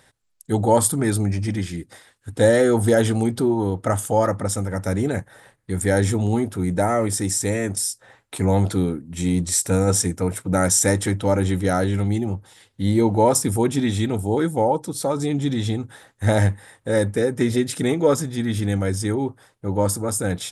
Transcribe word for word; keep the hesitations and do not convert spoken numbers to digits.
Eu gosto mesmo de dirigir. Até eu viajo muito para fora, para Santa Catarina. Eu viajo muito e dá uns seiscentos quilômetros de distância. Então, tipo, dá umas sete, oito horas de viagem no mínimo. E eu gosto e vou dirigindo, vou e volto sozinho dirigindo. É, até tem gente que nem gosta de dirigir, né? Mas eu, eu gosto bastante.